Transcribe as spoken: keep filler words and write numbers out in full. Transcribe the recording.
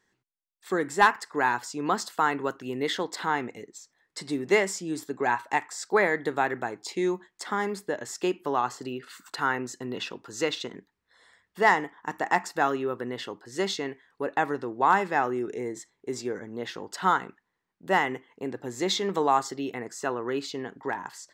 For exact graphs, you must find what the initial time is. To do this, use the graph x squared divided by two times the escape velocity times initial position. Then, at the x value of initial position, whatever the y value is, is your initial time. Then, in the position, velocity, and acceleration graphs,